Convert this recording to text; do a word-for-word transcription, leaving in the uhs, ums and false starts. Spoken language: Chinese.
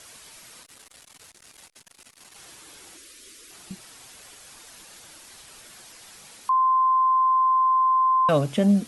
有真